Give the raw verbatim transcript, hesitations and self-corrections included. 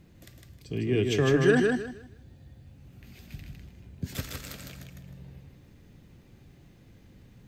So you get a charger. charger.